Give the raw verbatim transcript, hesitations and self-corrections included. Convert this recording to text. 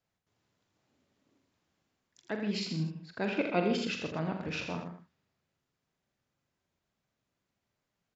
объясни скажи алисе чтоб она пришла